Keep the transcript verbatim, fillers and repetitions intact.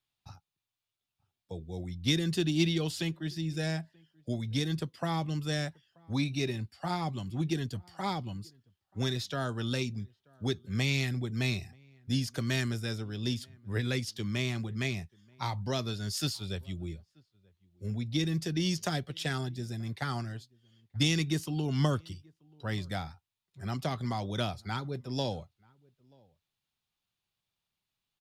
But where we get into the idiosyncrasies at, where we get into problems at, we get in problems. We get into problems when it started relating with man with man. These commandments as it relates, relates to man with man, our brothers and sisters, if you will. When we get into these type of challenges and encounters, then it gets a little murky, praise God. And I'm talking about with us, not with the Lord.